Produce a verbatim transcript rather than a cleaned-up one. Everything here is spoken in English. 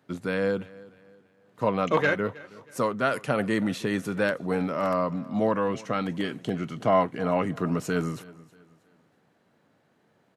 his dad, calling out the okay. hater. So that kind of gave me shades of that when um, Mordor was trying to get Kendrick to talk, and all he pretty much says is,